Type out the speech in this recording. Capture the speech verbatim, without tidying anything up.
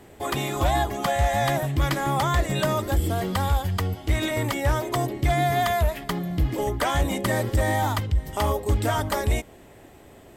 Ni wewe mana waliloga sana ili nianguke, ukanitetea, haukutaka ni